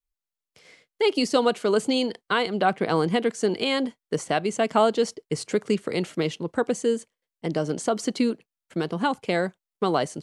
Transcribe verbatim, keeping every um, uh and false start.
Thank you so much for listening. I am Doctor Ellen Hendrickson, and The Savvy Psychologist is strictly for informational purposes and doesn't substitute for mental health care from a licensed